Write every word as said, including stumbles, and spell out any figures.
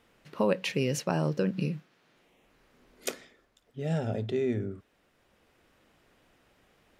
poetry as well, don't you? Yeah, I do.